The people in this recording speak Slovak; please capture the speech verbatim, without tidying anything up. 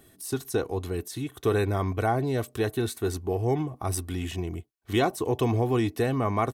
srdce od vecí, ktoré nám bránia v priateľstve s Bohom a s blížnymi. Viac o tom hovorí téma